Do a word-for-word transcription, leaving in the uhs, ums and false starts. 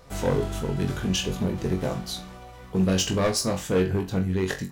Voll, voll, wie der Künstler auf neue Intelligenz. Und weißt du was, Raphael, heute habe ich richtig